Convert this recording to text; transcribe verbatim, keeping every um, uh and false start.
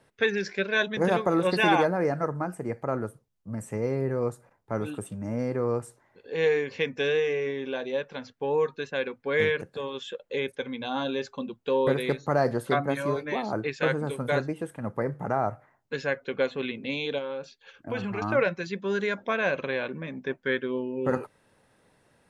Pues es que O realmente sea, lo, para los o que seguiría la sea, vida normal sería para los meseros, para los l- cocineros, eh, gente del área de transportes, etcétera. aeropuertos, eh, terminales, Pero es que conductores, para ellos siempre ha sido camiones, igual, pues o sea, exacto, son gas, servicios que no pueden parar. exacto, gasolineras. Pues un Ajá. restaurante sí podría parar realmente, Pero pero